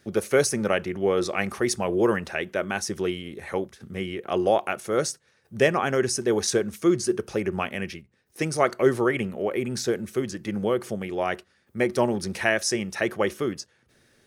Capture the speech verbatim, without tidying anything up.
the first thing that I did was I increased my water intake. That massively helped me a lot at first. Then I noticed that there were certain foods that depleted my energy. Things like overeating or eating certain foods that didn't work for me, like McDonald's and K F C and takeaway foods.